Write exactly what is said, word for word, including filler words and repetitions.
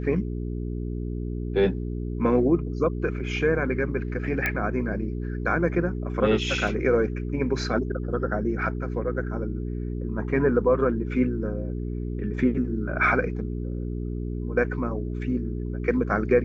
فين؟ فين؟ موجود بالظبط في الشارع اللي جنب الكافيه اللي احنا قاعدين عليه. تعالى كده افرجك ماشي. عليه، ايه رايك نيجي نبص عليه كده، افرجك عليه، حتى افرجك على ال- المكان اللي بره اللي فيه ال- اللي فيه ال- حلقه الملاكمه، وفيه المكان بتاع الجري.